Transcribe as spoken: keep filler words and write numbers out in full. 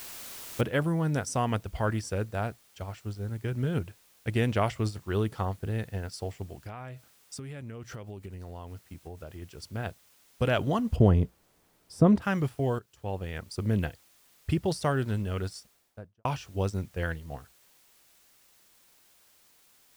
But everyone that saw him at the party said that Josh was in a good mood. Again, Josh was really confident and a sociable guy, so he had no trouble getting along with people that he had just met. But at one point, sometime before twelve a.m., so midnight, people started to notice that Josh wasn't there anymore.